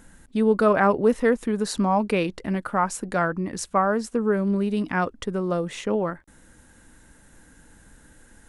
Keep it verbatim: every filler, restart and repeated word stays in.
You will go out with her through the small gate and across the garden as far as the room leading out to the low shore.